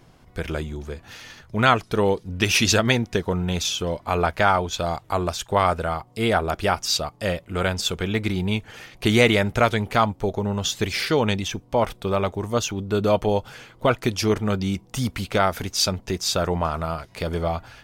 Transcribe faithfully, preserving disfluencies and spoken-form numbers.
per la Juve, un altro decisamente connesso alla causa, alla squadra e alla piazza è Lorenzo Pellegrini, che ieri è entrato in campo con uno striscione di supporto dalla curva sud dopo qualche giorno di tipica frizzantezza romana che aveva